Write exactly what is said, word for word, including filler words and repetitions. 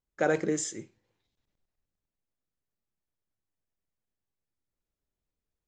o cara crescer.